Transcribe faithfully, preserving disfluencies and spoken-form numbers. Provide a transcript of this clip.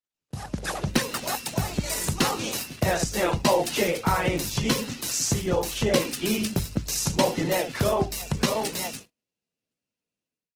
S M O K I N G C O K E, smoking that coke.